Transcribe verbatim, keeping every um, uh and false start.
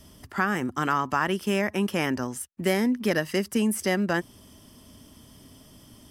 Prime on all body care and candles. Then get a fifteen stem bun.